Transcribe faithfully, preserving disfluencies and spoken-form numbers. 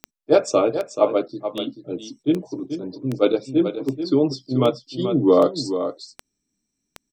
Derzeit arbeitet sie als Filmproduzentin bei der Filmproduktionsfirma Teamworks.